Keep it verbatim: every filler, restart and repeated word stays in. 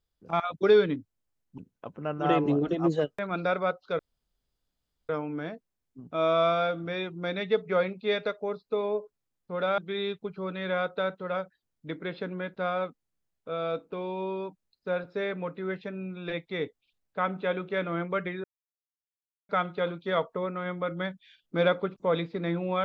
हाँ, good evening. अपना good नाम इवनिंग। Good evening sir. मैं मंदार बात कर रहा हूँ मैं आ, मैं मैंने जब ज्वाइन किया था कोर्स तो थोड़ा भी कुछ हो नहीं रहा था, थोड़ा डिप्रेशन में था। आ, तो सर से मोटिवेशन लेके काम चालू किया, नवंबर काम चालू किया। अक्टूबर नवंबर में मेरा कुछ पॉलिसी नहीं हुआ,